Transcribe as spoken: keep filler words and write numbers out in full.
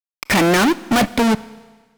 ಖನ್ನಾ ಮತ್ತು